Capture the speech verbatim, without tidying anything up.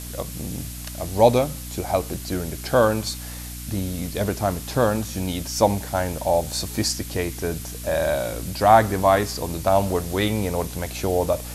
a, a rudder to help it during the turns. The, every time it turns, you need some kind of sophisticated uh, drag device on the downward wing in order to make sure that